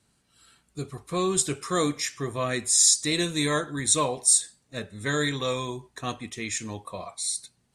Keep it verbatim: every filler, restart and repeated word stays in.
The proposed approach provides state-of-the-art results at very low computational cost.